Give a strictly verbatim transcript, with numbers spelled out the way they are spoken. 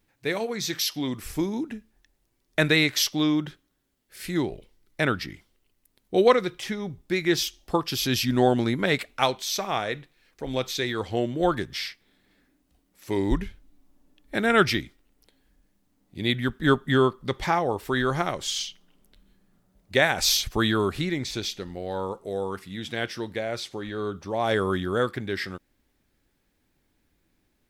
They always exclude food, and they exclude fuel, energy. Well, what are the two biggest purchases you normally make outside from, let's say, your home mortgage? Food and energy. You need your, your, your the power for your house. Gas for your heating system, or, or if you use natural gas for your dryer or your air conditioner.